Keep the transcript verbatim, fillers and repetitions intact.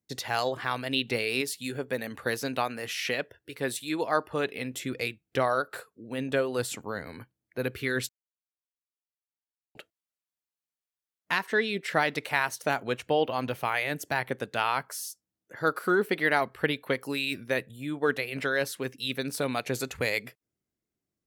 to tell how many days you have been imprisoned on this ship because you are put into a dark, windowless room that appears. After you tried to cast that witch bolt on Defiance back at the docks, her crew figured out pretty quickly that you were dangerous with even so much as a twig.